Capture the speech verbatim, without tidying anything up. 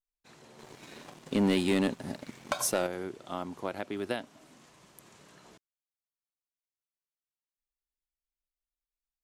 in their unit, so I'm quite happy with that.